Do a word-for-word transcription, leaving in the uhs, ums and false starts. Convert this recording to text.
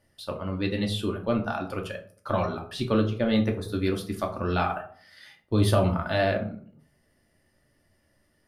insomma non vede nessuno e quant'altro, cioè crolla. Psicologicamente questo virus ti fa crollare. Poi insomma... Eh,